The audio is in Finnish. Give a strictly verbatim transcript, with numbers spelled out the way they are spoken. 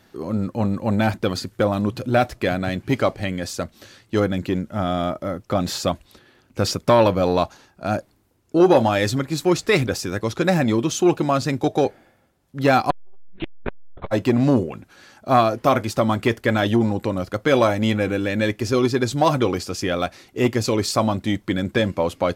on, on, on nähtävästi pelannut lätkää näin pick-up-hengessä joidenkin ää, kanssa tässä talvella. Ää, Obama esimerkiksi voisi tehdä sitä, koska nehän joutuisi sulkemaan sen koko jää kaiken muun. Uh, tarkistamaan, ketkä nämä junnut on, jotka pelaa ja niin edelleen. Eli se olisi edes mahdollista siellä, eikä se olisi samantyyppinen tempaus,